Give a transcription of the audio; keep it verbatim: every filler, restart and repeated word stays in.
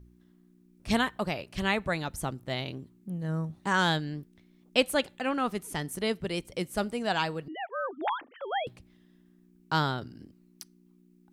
Can I, okay, can I bring up something? No. Um, it's like, I don't know if it's sensitive, but it's it's something that I would never want to like, um,